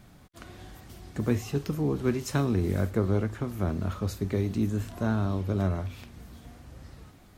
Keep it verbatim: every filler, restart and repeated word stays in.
Gobeithio dy fod wedi talu ar gyfer y cyfan achos fe gei di ddal fel arall.